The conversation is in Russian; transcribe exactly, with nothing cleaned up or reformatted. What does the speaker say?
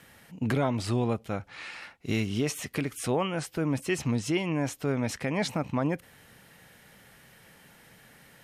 грамм золота. И есть коллекционная стоимость, есть музейная стоимость. Конечно, от монет